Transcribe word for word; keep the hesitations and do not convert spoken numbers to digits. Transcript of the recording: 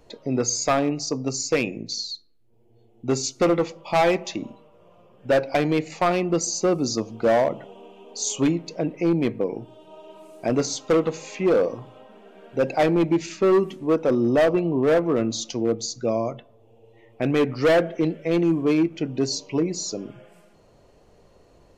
in the signs of the saints, the spirit of piety, that I may find the service of God sweet and amiable, and the spirit of fear, that I may be filled with a loving reverence towards God, and may dread in any way to displease Him.